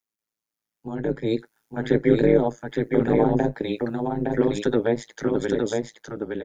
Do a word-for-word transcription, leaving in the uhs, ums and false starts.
Murder Creek, a tributary of Tonawanda Creek, flows to the west through the village.